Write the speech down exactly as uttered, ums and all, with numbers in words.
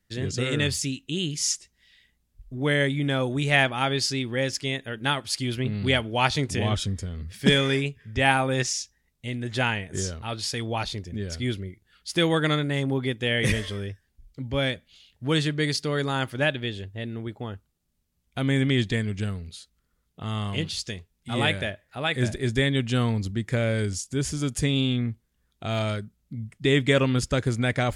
Yes, the N F C East, where, you know, we have obviously Redskins, or not, excuse me, mm. we have Washington, Washington, Philly, Dallas, and the Giants. Yeah. I'll just say Washington. Yeah. Excuse me. Still working on the name. We'll get there eventually. But what is your biggest storyline for that division heading into week one? I mean, to me, it's Daniel Jones. Um, Interesting. I yeah, like that. I like it's, that. It's Daniel Jones because this is a team. Uh, Dave Gettleman stuck his neck out